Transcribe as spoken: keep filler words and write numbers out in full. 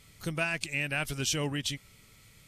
Come back, and after the show, reaching